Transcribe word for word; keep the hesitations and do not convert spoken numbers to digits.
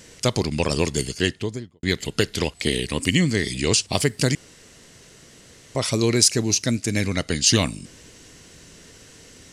Está por un borrador de decreto del gobierno Petro que, en opinión de ellos, afectaría a trabajadores que buscan tener una pensión.